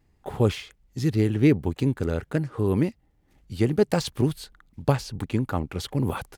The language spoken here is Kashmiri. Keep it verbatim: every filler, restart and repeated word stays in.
خوش ز ریلوے بُکنگ کلرکن ہٲو مےٚ ییٚلہ مےٚ تس پُرژھ بس بُکنگ کاؤنٹرس کُن وتھ۔